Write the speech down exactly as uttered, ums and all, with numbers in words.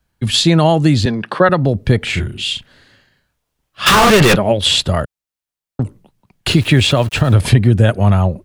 You've seen all these incredible pictures. How did it all start? Kick yourself trying to figure that one out.